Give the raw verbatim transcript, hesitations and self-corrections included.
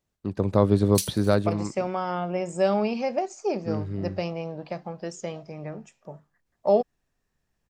Então talvez eu vou precisar de Pode um. ser uma lesão irreversível, Uhum. dependendo do que acontecer, entendeu? Tipo, ou